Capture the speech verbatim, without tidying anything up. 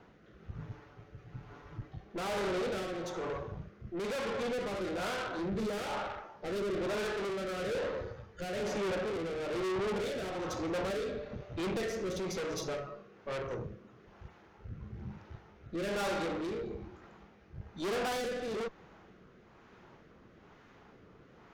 நாடுகளையும் நாம் வச்சுக்கணும். மிக முக்கியமா பாத்தீங்கன்னா இந்தியா அதே மாதிரி முதலிடத்தில் உள்ள நாடு, கடைசி இடத்தில் உள்ள நாடு, இது மூணுமே நாம் வச்சுக்கணும். இந்த மாதிரி இண்டெக்ஸ் கொஸ்டின்ஸ் வந்துச்சுதான். பார்த்தோம். இரண்டாவது கேள்வி, இரண்டாயிரத்தி இருபத்தி